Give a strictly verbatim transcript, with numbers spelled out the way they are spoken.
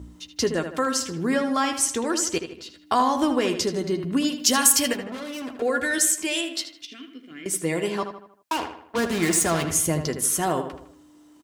to the first real-life store stage, all the way to the did we just hit a million orders stage, Shopify is there to help out. Whether you're selling scented soap,